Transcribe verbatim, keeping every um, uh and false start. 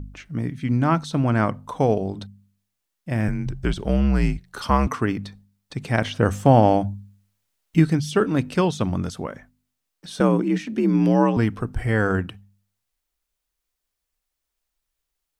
I mean, if you knock someone out cold and there's only concrete to catch their fall, you can certainly kill someone this way. So you should be morally prepared